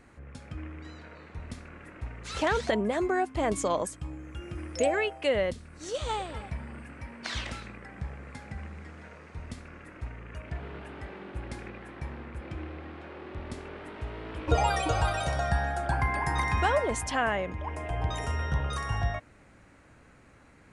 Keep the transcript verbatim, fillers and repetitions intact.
Count the number of pencils. Very good. Yeah! Bonus time!